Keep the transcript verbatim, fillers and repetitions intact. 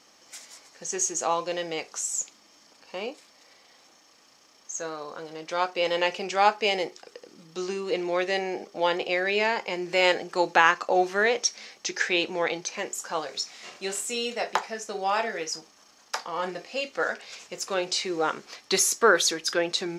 because this is all going to mix. Okay, so I'm going to drop in, and I can drop in blue in more than one area and then go back over it to create more intense colors. You'll see that because the water is on the paper, it's going to um, disperse, or it's going to